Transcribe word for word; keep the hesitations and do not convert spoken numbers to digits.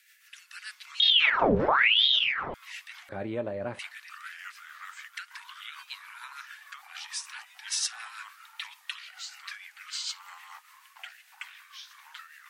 Caria l'aerografica